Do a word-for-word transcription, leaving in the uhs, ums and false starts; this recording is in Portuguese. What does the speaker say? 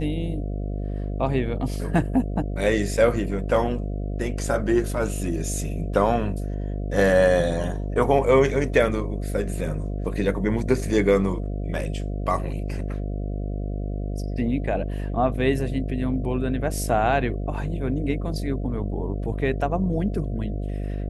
Sim, horrível. É isso, é horrível. Então tem que saber fazer, assim. Então, é, eu, con- eu, eu entendo o que você está dizendo, porque já comi muito desse vegano médio, pra ruim. Sim, cara. Uma vez a gente pediu um bolo de aniversário. Horrível, ninguém conseguiu comer o bolo, porque tava muito ruim.